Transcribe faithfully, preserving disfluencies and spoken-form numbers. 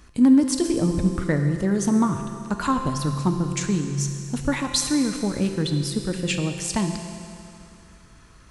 In the midst of the open prairie there is a motte, a coppice or clump of trees, of perhaps three or four acres in superficial extent.